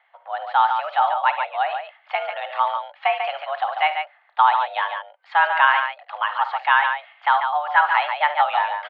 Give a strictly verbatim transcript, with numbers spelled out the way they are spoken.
援助小組委員會正聯同非政府組織、代言人、商界同埋學術界就澳洲喺印度洋